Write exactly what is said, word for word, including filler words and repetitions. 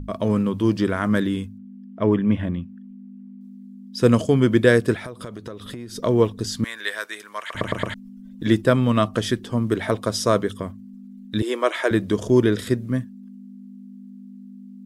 أو النضوج العملي أو المهني. سنقوم ببداية الحلقة بتلخيص أول قسمين لهذه المرحلة اللي تم مناقشتهم بالحلقة السابقة، اللي هي مرحلة دخول الخدمة